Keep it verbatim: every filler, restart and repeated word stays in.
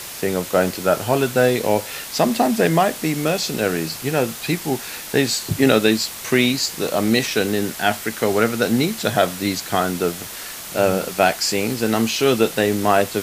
thing of going to that holiday, or sometimes they might be mercenaries. You know, people, there's, you know, there's priests, a mission in Africa or whatever that need to have these kind of uh, vaccines, and I'm sure that they might have